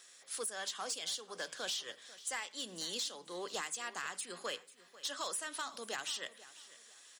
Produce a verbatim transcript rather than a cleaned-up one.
负责朝鲜事务的特使在印尼首都雅加达聚会之后，三方都表示